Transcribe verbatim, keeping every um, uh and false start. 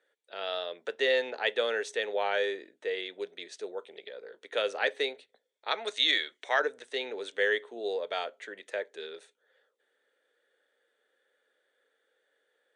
Um, but then I don't understand why they wouldn't be still working together. Because I think, I'm with you, part of the thing that was very cool about True Detective